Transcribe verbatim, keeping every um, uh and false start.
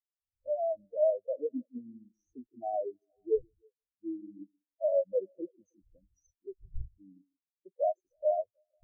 And uh, that wouldn't be synchronized with the uh, meditation sequence, which is the, the classes have.